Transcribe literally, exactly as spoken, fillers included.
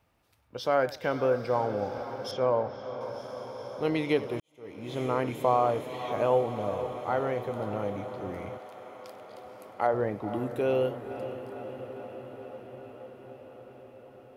besides Kemba and John Wall. So, let me get this straight. He's a ninety-five? Hell no. I rank him a ninety-three. I rank Luka